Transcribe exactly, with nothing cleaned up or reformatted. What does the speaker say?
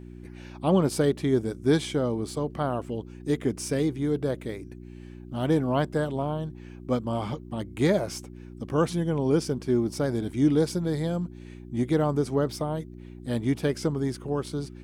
I want to say to you that this show was so powerful, it could save you a decade. Now, I didn't write that line, but my my guest, the person you're going to listen to, would say that if you listen to him, you get on this website and you take some of these courses,